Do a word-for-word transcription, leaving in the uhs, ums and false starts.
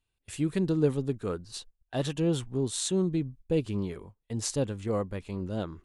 If you can deliver the goods, editors will soon be begging you instead of your begging them.